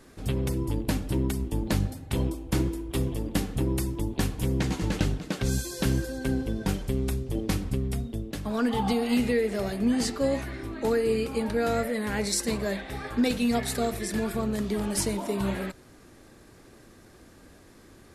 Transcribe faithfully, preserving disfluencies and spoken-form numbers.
I wanted to do either the like musical or the improv, and I just think like making up stuff is more fun than doing the same thing over and over.